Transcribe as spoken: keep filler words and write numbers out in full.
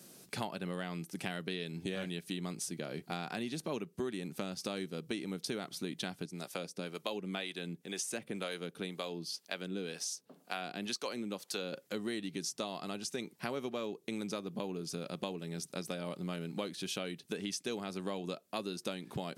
carted him around the Caribbean yeah. only a few months ago. Uh, and he just bowled a brilliant first over, beat him with two absolute jaffers in that first over, bowled a maiden in his second over, clean bowls Evan Lewis, uh, and just got England off to a really good start. And I just think, however well England's other bowlers are, are bowling as, as they are at the moment, Woakes just showed that he still has a role that others don't quite